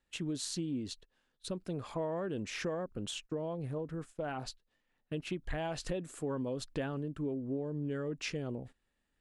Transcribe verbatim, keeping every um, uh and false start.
She was seized. Something hard and sharp and strong held her fast, and she passed head foremost down into a warm, narrow channel.